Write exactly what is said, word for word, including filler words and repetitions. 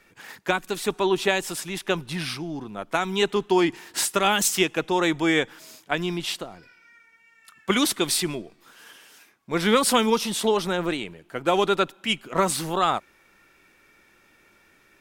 Как-то все получается слишком дежурно. Там нету той страсти, о которой бы они мечтали. Плюс ко всему, мы живем с вами в очень сложное время, когда вот этот пик разврата,